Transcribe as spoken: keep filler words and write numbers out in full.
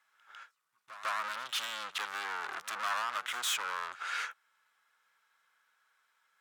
par un ami qui, qui avait été marin, la clé sur... Euh,